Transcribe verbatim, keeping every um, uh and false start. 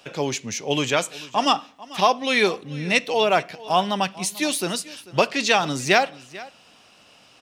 kavuşmuş olacağız. Ama tabloyu net olarak anlamak istiyorsanız bakacağınız yer